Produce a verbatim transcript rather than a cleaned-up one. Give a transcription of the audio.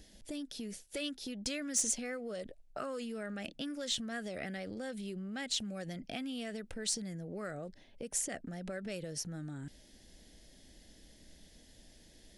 Thank you, thank you, dear Missus Harewood. Oh, you are my English mother, and I love you much more than any other person in the world, except my Barbados mamma.